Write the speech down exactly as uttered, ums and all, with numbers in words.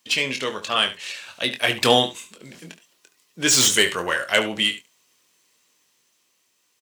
changed over time. I, I don't... This is vaporware. I will be